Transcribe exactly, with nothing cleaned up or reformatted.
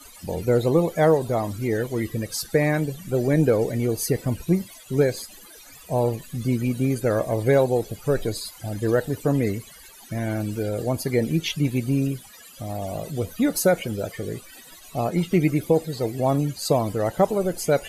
There's a little arrow down here where you can expand the window and you'll see a complete list of D V Ds that are available to purchase uh, directly from me. And uh, once again, each D V D, uh, with few exceptions actually, uh, each D V D focuses on one song. There are a couple of exceptions